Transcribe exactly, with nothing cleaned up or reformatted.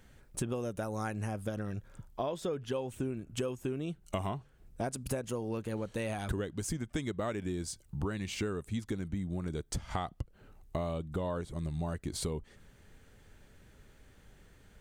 to build up that line and have veteran. Also, Joe Thuney. Joe Thuney. Uh huh. That's a potential look at what they have. Correct. But see, the thing about it is Brandon Sheriff, he's going to be one of the top uh, guards on the market. So